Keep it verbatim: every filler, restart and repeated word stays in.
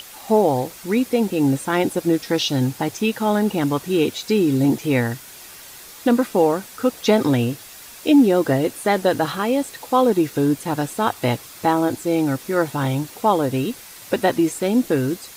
Whole, Rethinking the Science of Nutrition by T. Colin Campbell, P H D, linked here. Number four, Cook Gently. In yoga, it's said that the highest quality foods have a sattvic, balancing or purifying, quality, but that these same foods,